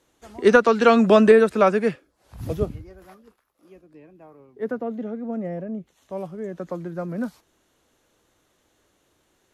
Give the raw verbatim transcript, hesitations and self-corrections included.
यता तलतिर आउनु बन्दै जस्तो लाग्छ के हजुर यता तलतिर कि बनि आएर नि तल खै यता तलतिर जाऊँ हैन